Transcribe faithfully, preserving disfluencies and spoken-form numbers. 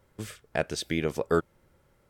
at the speed of, or